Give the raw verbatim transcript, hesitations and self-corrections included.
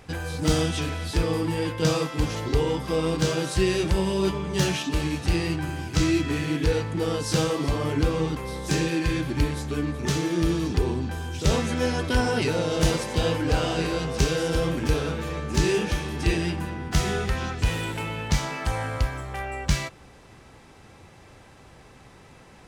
Значит, все не так уж плохо на сегодняшний день. И билет на самолет с серебристым крылом, что взлетая оставляет земля лишь тень.